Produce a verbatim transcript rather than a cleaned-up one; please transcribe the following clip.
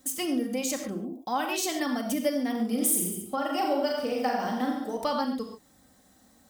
Casting ನಿರ್ದೇಶಕರು ಆಡಿಷನ್ನ ಮಧ್ಯದಲ್ಲಿ ನನ್ನ ನಿಲ್ಲಿಸಿ ಹೊರಗೆ ಹೋಗಕ್ಕೆ ಹೇಳಿದಾಗ ನಂಗೆ ಕೋಪ ಬಂತು.